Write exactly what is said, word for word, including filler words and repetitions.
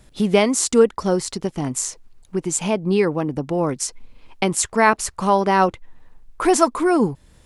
He then stood close to the fence, with his head near one of the boards, and Scraps called out, "Crizzle Crew!"